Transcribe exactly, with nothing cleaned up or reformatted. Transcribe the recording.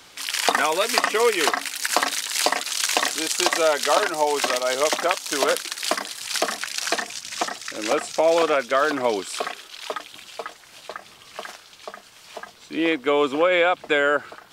Now let me show you. This is a garden hose that I hooked up to it. And let's follow that garden hose. See, it goes way up there